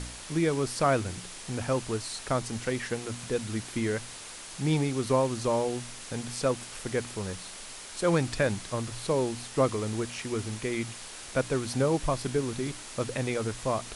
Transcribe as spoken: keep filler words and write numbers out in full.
Leah was silent in the helpless concentration of deadly fear. Mimi was all resolve and self-forgetfulness, so intent on the soul struggle in which she was engaged that there was no possibility of any other thought.